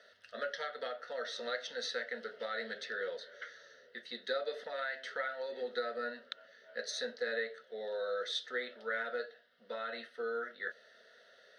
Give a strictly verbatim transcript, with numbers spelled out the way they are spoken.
I'm going to talk about color selection in a second, but body materials. If you dubify trilobal dubbin, that's synthetic, or straight rabbit body fur, you're